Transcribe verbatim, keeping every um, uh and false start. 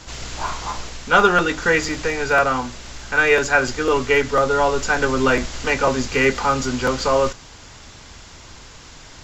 Another really crazy thing is that um, I know he always had his good little gay brother all the time that would like make all these gay puns and jokes all the time.